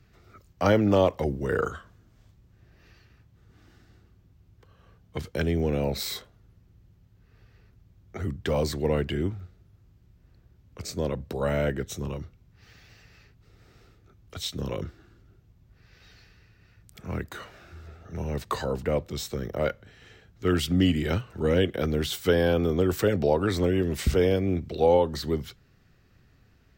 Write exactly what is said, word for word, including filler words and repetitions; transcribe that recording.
I'm not aware of anyone else who does what I do. It's not a brag. It's not a, it's not a, like, well, I've carved out this thing. I, there's media, right? And there's fan, and there are fan bloggers, and there are even fan blogs with